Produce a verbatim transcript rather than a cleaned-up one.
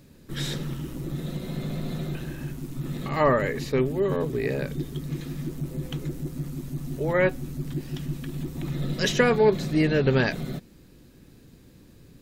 Alright, so where are we at? We're at... Let's drive on to the end of the map.